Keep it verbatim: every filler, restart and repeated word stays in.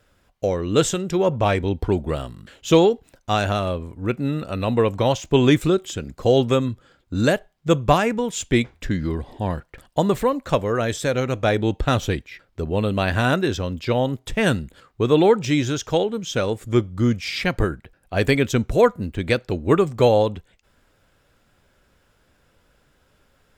or listen to a Bible program. So, I have written a number of gospel leaflets and called them, Let the Bible Speak to Your Heart. On the front cover, I set out a Bible passage. The one in my hand is on John ten, where the Lord Jesus called himself the Good Shepherd. I think it's important to get the Word of God